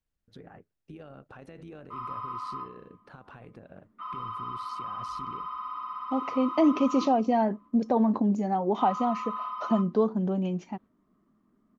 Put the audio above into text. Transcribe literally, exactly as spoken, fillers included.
最爱。第二排在第二的应该会是他拍的蝙蝠侠系列。OK，那你可以介绍一下《盗梦空间》啊？我好像是很多很多年前。